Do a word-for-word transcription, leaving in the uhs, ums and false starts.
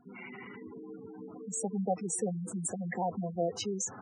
seven deadly sins and seven cardinal virtues.